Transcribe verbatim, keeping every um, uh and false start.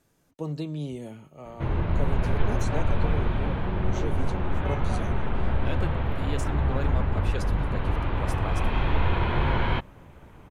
пандемия ковид девятнадцать, да, которую мы уже видим в бренд-дизайне. Это если мы говорим об общественных каких-то пространствах.